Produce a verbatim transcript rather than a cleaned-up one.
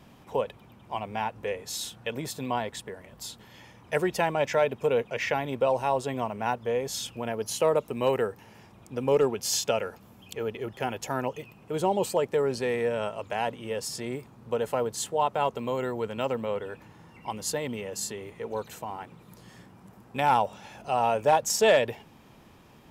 put on a matte base, at least in my experience. Every time I tried to put a, a shiny bell housing on a matte base, when I would start up the motor, the motor would stutter. It would, it would kind of turn, it, it was almost like there was a, a bad E S C, but if I would swap out the motor with another motor on the same E S C, it worked fine. Now, uh, that said,